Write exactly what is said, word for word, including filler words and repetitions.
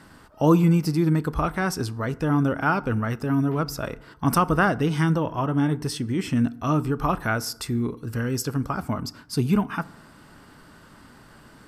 All you need to do to make a podcast is right there on their app and right there on their website. On top of that, they handle automatic distribution of your podcast to various different platforms. So you don't have